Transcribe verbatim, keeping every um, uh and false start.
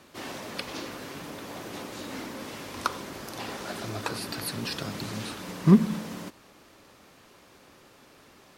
Einfach mal Präsentation starten. Hm?